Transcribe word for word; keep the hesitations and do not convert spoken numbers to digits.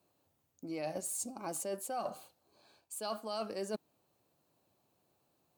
Yes, I said self. Self-love is a